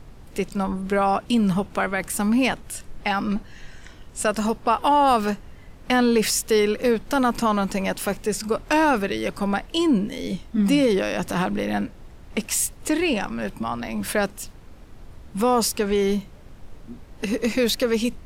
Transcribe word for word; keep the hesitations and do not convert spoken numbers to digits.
någon bra inhopparverksamhet än. Så att hoppa av en livsstil utan att ha någonting att faktiskt gå över i och komma in i, mm. det gör ju att det här blir en extrem utmaning. För att vad ska vi, hur ska vi hitta